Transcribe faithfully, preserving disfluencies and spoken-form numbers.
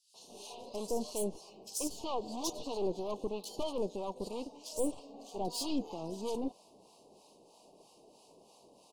Entonces, eso, mucho de lo que va a ocurrir, todo lo que va a ocurrir es gratuito y en